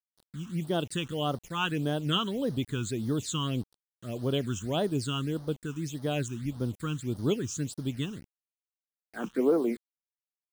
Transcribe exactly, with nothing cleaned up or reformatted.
you've got to take a lot of pride in that, not only because uh, your song, uh, Whatever's Right, is on there, but uh, these are guys that you've been friends with really since the beginning. Absolutely.